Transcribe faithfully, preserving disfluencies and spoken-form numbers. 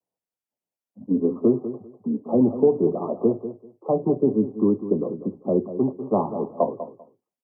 Diese Schrift, die keine Vorbilder hatte, zeichnete sich durch Geläufigkeit und Klarheit aus.